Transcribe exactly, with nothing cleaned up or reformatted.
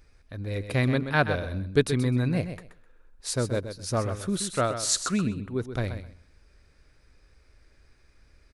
And there came an adder and bit him in the neck, so that Zarathustra screamed with pain.